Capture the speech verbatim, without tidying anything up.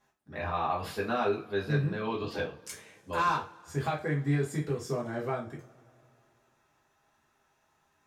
מהארסנל, וזה mm-hmm. מאוד עוזר. אה, שיחקת עם די אל סי פרסונה, הבנתי.